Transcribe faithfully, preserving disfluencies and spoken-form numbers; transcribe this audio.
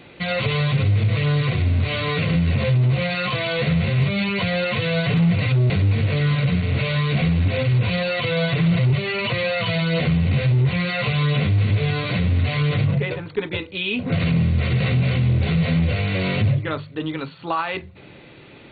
Okay, then it's going to be an E. You're gonna, then you're going to slide